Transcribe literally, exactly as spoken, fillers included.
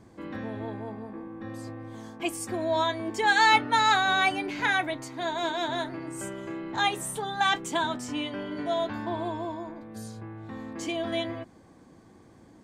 I squandered my inheritance, I slept out in the cold, till in